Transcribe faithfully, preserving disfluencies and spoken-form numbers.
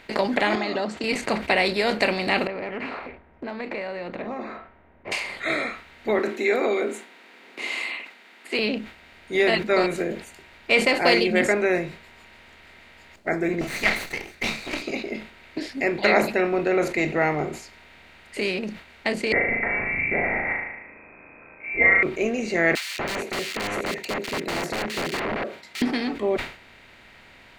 comprarme los discos para yo terminar de verlo. No me quedó de otra. Oh, por Dios. Sí. Y entonces. Ese fue el inicio. Cuando, cuando iniciaste. Entraste al mundo de los K-dramas. Sí, así es. Iniciar uh-huh. por